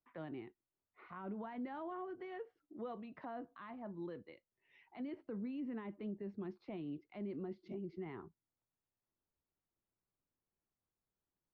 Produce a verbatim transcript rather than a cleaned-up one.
on it. How do I know all of this? Well, because I have lived it. And it's the reason I think this must change, and it must change now.